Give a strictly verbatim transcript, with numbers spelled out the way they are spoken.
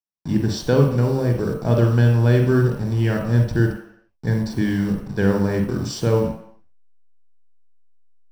Ye bestowed no labor, other men labored, and ye are entered into their labors. So